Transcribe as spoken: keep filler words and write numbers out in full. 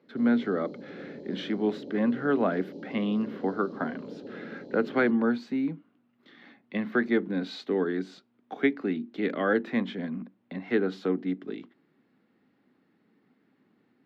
to measure up, and she will spend her life paying for her crimes. That's why mercy and forgiveness stories quickly get our attention and hit us so deeply.